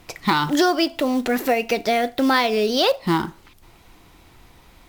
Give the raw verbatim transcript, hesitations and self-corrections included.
हाँ. जो भी तुम प्रेफर करते हो तुम्हारे लिए. हाँ.